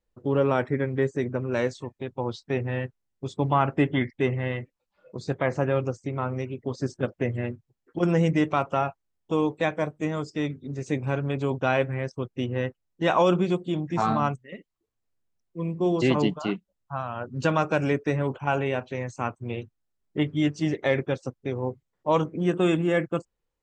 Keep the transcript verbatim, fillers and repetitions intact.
पूरा लाठी डंडे से एकदम लैस होके पहुंचते हैं, उसको मारते पीटते हैं, उससे पैसा जबरदस्ती मांगने की कोशिश करते हैं, वो नहीं दे पाता तो क्या करते हैं, उसके जैसे घर में जो गाय भैंस होती है या और भी जो कीमती हाँ। सामान है उनको वो जी जी साहूकार जी। हाँ जमा कर लेते हैं, उठा ले आते हैं साथ में। एक ये चीज ऐड कर सकते हो। और ये तो ये भी ऐड कर